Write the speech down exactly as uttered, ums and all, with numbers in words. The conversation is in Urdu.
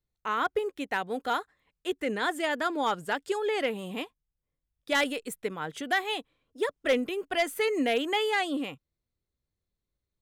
آپ ان کتابوں کا اتنا زیادہ معاوضہ کیوں لے رہے ہیں؟ کیا یہ استعمال شدہ ہیں یا پرنٹنگ پریس سے نئی نئی آئی ہیں؟